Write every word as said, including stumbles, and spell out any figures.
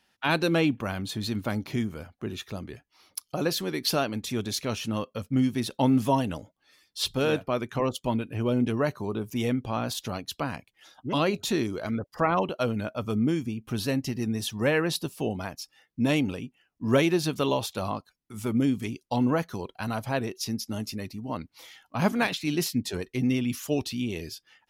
Adam Abrams, who's in Vancouver, British Columbia. I listened with excitement to your discussion of, of movies on vinyl, spurred yeah. by the correspondent who owned a record of The Empire Strikes Back. Yeah. I, too, am the proud owner of a movie presented in this rarest of formats, namely Raiders of the Lost Ark, the movie, on record, and I've had it since nineteen eighty-one. I haven't actually listened to it in nearly forty years,